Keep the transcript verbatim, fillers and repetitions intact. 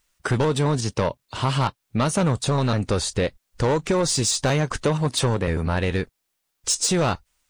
久保ジョージと母、マサの長男として、東京市下薬徒歩町で生まれる。父は、